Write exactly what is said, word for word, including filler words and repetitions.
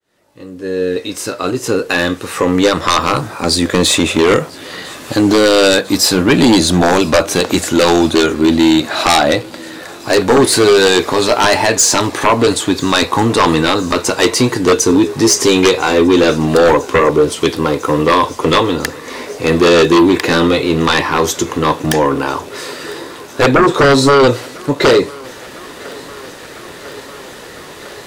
And uh, it's a little amp from Yamaha, as you can see here, and uh, it's really small, but uh, it loads uh, really high. I bought because uh, I had some problems with my condominal, but I think that uh, with this thing I will have more problems with my condo condominal, and uh, they will come in my house to knock more now. I bought because, uh, okay,